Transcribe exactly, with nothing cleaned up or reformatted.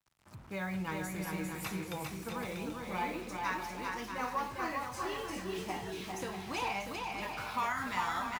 Very nice. Very nice. Equal three, right? Absolutely. Now, what kind of tea did we have? So with, with the caramel